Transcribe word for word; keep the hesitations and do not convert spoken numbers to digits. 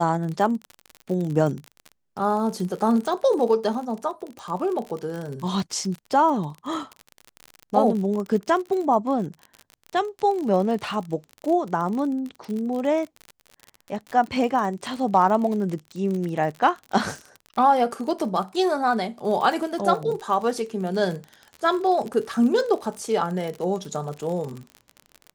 나는 짬뽕면. 아, 진짜 나는 짬뽕 먹을 때 항상 짬뽕 밥을 먹거든. 아, 진짜? 나는 어, 뭔가 그 짬뽕밥은 짬뽕면을 다 먹고 남은 국물에 약간 배가 안 차서 말아먹는 느낌이랄까? 아, 야, 그것도 맞기는 하네. 어, 아니, 근데 어. 짬뽕 밥을 시키면은 짬뽕, 그 당면도 같이 안에 넣어주잖아, 좀.